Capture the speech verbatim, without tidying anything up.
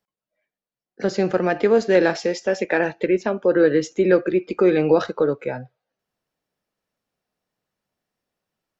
Los informativos de La Sexta se caracterizan por el estilo crítico y lenguaje coloquial.